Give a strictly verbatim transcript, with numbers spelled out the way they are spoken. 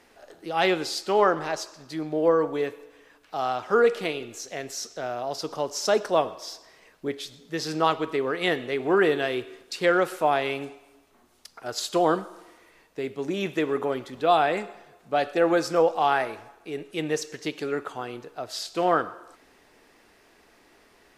The eye of the storm has to do more with uh, hurricanes and uh, also called cyclones, which this is not what they were in. They were in a terrifying uh, storm. They believed they were going to die, but there was no eye in, in this particular kind of storm.